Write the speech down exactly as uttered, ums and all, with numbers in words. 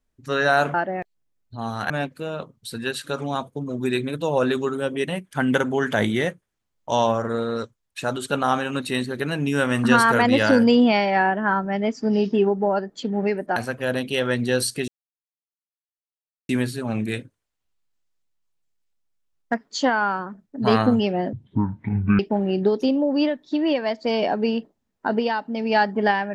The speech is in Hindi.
तो यार, आ रहे हैं। हाँ मैं एक सजेस्ट करूँ आपको मूवी देखने की, तो हॉलीवुड में अभी ना एक थंडरबोल्ट आई है, और शायद उसका नाम इन्होंने चेंज करके ना न्यू एवेंजर्स हाँ कर मैंने दिया है। सुनी है यार, हाँ मैंने सुनी थी, वो बहुत अच्छी मूवी बता। ऐसा कह रहे हैं कि एवेंजर्स के में से होंगे। अच्छा, हाँ। देखूंगी मैं। देखूंगी, दो तीन मूवी रखी हुई है वैसे अभी। अभी आपने भी याद दिलाया।